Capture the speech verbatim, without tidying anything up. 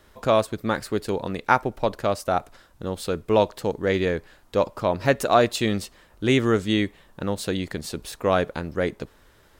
Podcast with Max Whittle on the Apple Podcast app and also blog talk radio dot com. Head to iTunes, leave a review, and also you can subscribe and rate the